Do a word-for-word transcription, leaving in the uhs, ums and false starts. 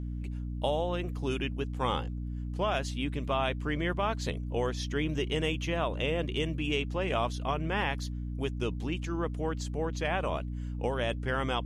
all included with Prime. Plus, you can buy Premier Boxing or stream the N H L and N B A playoffs on Max with the Bleacher Report Sports add-on or at Paramount